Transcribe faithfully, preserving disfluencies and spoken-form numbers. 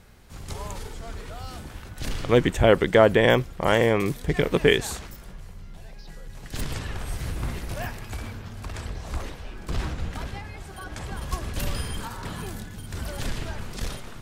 I might be tired, but goddamn, I am picking up the pace.